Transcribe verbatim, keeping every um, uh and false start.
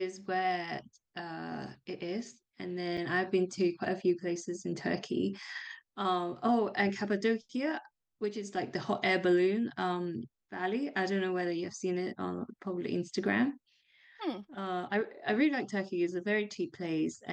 is where uh, it is. And then I've been to quite a few places in Turkey. Um, oh, and Cappadocia, which is like the hot air balloon um valley. I don't know whether you've seen it on probably Instagram. Hmm. Uh, I I really like Turkey. It's a very cheap place,